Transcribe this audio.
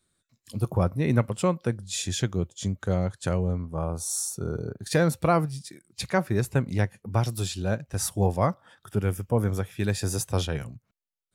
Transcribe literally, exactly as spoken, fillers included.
Dokładnie. I na początek dzisiejszego odcinka chciałem was, yy, chciałem sprawdzić, ciekawy jestem, jak bardzo źle te słowa, które wypowiem za chwilę, się zestarzeją.